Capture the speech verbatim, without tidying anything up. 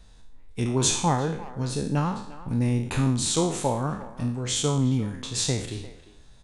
It was hard, was it not, when they had come so far and were so near to safety?